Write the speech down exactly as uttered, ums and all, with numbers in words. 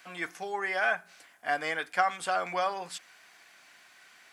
euphoria, and then it comes home well.